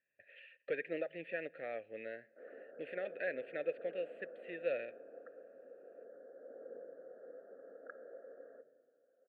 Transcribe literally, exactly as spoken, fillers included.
Coisa que não dá pra enfiar no carro, né? No final, é, no final das contas você precisa...